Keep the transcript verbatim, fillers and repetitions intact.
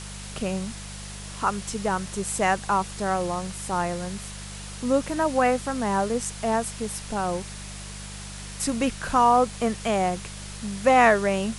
King, Humpty Dumpty said after a long silence, looking away from Alice as he spoke. To be called an egg. Very!